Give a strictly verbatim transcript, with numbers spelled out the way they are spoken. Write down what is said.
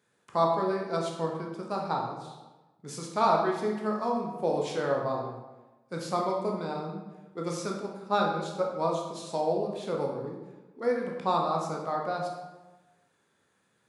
Properly escorted to the house, Missus Todd received her own full share of honor, and some of the men, with a simple kindness that was the soul of chivalry, waited upon us at our best.